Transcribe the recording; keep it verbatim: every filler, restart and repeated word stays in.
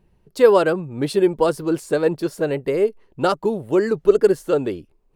వచ్చే వారం machine impossible seven చూస్తానంటే నాకు వొళ్ళు పులకరిస్తోంది.